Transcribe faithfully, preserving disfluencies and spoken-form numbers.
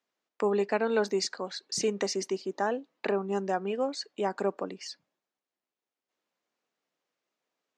Publicaron los discos "Síntesis digital", "Reunión de amigos" y "Acrópolis".